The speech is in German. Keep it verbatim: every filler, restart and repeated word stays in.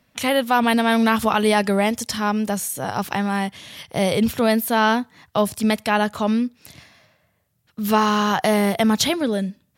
Gekleidet war meiner Meinung nach, wo alle ja gerantet haben, dass äh, auf einmal äh, Influencer auf die Met Gala kommen, war äh, Emma Chamberlain.